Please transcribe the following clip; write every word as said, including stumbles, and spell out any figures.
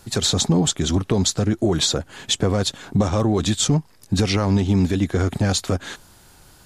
Пецер Сасноўскі з гуртом «Стары Ольса» спяваць «Багародзіцу», дзяржаўны гімн Вялікага княства,